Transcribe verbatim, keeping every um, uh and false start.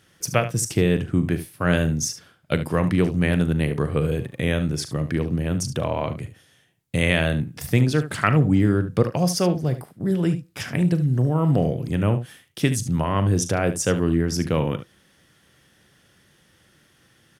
It's about this kid who befriends a grumpy old man in the neighborhood and this grumpy old man's dog. And things are kind of weird, but also like really kind of normal. You know, kid's mom has died several years ago.